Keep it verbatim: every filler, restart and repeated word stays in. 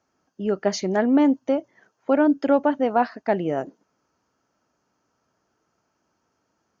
Y ocasionalmente fueron tropas de baja calidad.